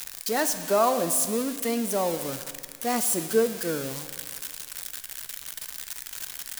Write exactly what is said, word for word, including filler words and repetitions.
Just go and smooth things over. That's a good girl.